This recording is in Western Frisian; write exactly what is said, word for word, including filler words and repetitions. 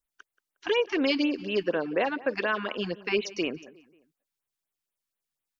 Freedtemiddei wie der in wennenprogramma yn 'e feesteinte.